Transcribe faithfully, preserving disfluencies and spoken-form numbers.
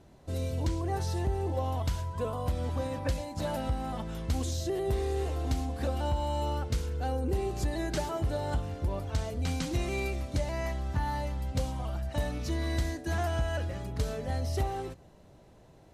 无聊时我都会陪着，无时无刻让你知道的，我爱你，你也爱我，很值得两个人相